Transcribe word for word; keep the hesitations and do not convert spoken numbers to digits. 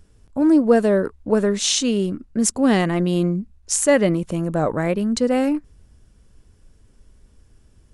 Only whether, whether she, Miss Gwen, I mean, said anything about writing today?